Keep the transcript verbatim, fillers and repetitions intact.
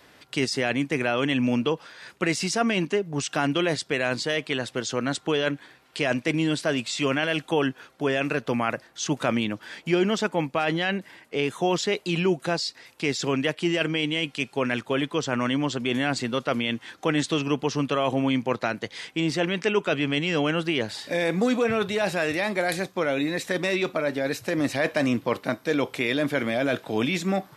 que se han integrado en el mundo, precisamente buscando la esperanza de que las personas puedan, que han tenido esta adicción al alcohol, puedan retomar su camino. Y hoy nos acompañan eh, José y Lucas, que son de aquí de Armenia y que con Alcohólicos Anónimos vienen haciendo también con estos grupos un trabajo muy importante. Inicialmente, Lucas, bienvenido, buenos días. Eh, muy buenos días, Adrián, gracias por abrir este medio para llevar este mensaje tan importante de lo que es la enfermedad del alcoholismo